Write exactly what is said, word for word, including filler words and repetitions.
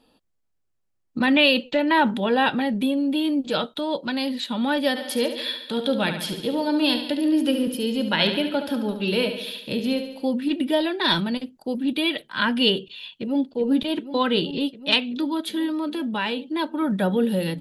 মানে এটা না বলা, মানে দিন দিন যত মানে সময় যাচ্ছে তত বাড়ছে। এবং আমি একটা জিনিস দেখেছি, এই যে বাইকের কথা বললে, এই যে কোভিড গেল না, মানে কোভিডের আগে এবং কোভিডের পরে এই এক দু বছরের মধ্যে বাইক না পুরো ডাবল হয়ে গেছে।